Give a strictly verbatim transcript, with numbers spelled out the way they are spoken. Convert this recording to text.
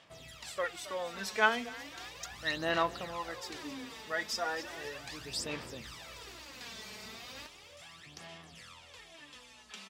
start installing this guy, and then I'll come over to the right side and do the same thing.